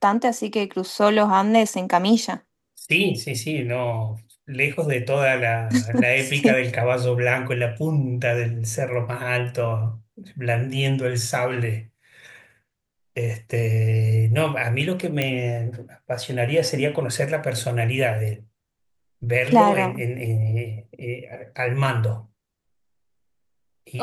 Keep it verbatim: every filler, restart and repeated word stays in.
bastante, así que cruzó los Andes en camilla. Sí, sí, sí, no, lejos de toda la, la épica Sí, del caballo blanco en la punta del cerro más alto, blandiendo el sable. Este, no, a mí lo que me apasionaría sería conocer la personalidad de él, verlo en, claro. en- en- eh, al mando